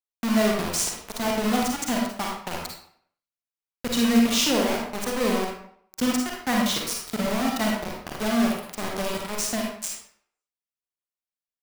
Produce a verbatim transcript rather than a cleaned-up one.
You know this, that I will not attempt that fact. But you may be sure, as a rule, that intimate friendships between a large uncle and young lady for a day have sense.